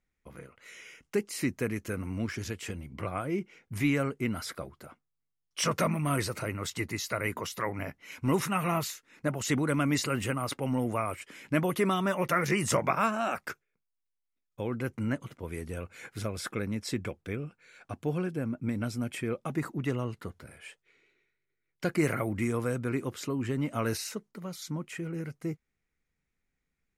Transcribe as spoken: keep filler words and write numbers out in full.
Teď si tedy ten muž řečený Bláj vyjel i na skauta. Co tam máš za tajnosti, ty starej kostroune? Mluv nahlas, nebo si budeme myslet, že nás pomlouváš, nebo ti máme otevřít zobák? Oldet neodpověděl, vzal sklenici, dopil a pohledem mi naznačil, abych udělal totéž. Taky Raudiové byli obslouženi, ale sotva smočili rty,